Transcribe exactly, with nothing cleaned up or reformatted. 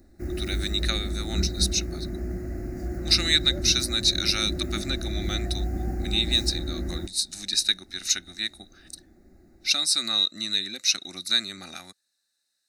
które wynikały wyłącznie z przypadku. Muszę jednak przyznać, że do pewnego momentu, mniej więcej do okolic dwudziestego pierwszego wieku, szanse na nie najlepsze urodzenie malały.